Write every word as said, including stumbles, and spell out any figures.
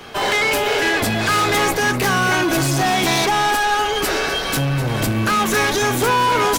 I miss the conversation. I'm searching for a